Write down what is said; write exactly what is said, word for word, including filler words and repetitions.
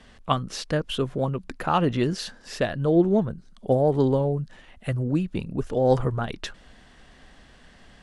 On the steps of one of the cottages sat an old woman, all alone and weeping with all her might.